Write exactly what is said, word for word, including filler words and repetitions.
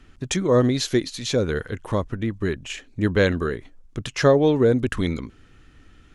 The two armies faced each other at Cropredy Bridge, near Banbury, but the Cherwell ran between them.